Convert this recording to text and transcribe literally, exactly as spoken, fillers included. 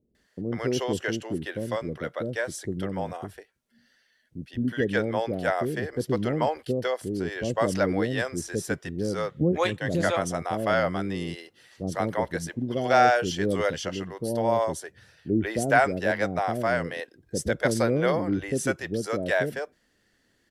Moi, une chose que je trouve qui est le fun pour le podcast, c'est que tout le monde en fait. Puis plus qu'il y a de monde qui en fait, mais c'est pas tout le monde qui t'offre. Je pense que la moyenne, c'est sept épisodes. Oui, quelqu'un qui commence à en faire, à un moment donné, il se rend compte que c'est beaucoup d'ouvrage, c'est dur d'aller chercher de l'auditoire. Les stands, puis arrête d'en faire. Mais cette personne-là, les sept épisodes qu'elle a fait,